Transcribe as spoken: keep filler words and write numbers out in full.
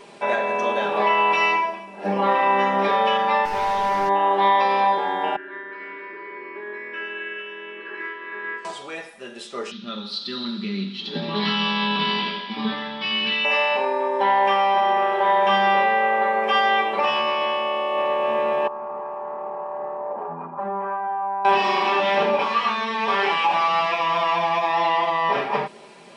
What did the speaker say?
that control down. With the distortion pedal still engaged.